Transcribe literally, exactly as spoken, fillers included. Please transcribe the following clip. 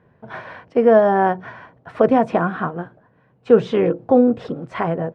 这个佛跳墙好了，就是宫廷菜的